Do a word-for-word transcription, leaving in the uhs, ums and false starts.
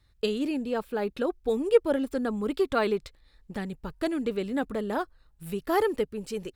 Air India ఫ్లైట్లో పొంగిపొర్లుతున్న మురికి toilet, దాని పక్క నుండి వెళ్ళినప్పుడల్లా వికారం తెప్పించింది.